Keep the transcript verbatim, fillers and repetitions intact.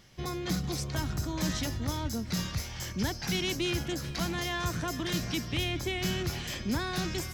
В туманных кустах клочья флагов, на перебитых фонарях обрывки петель, на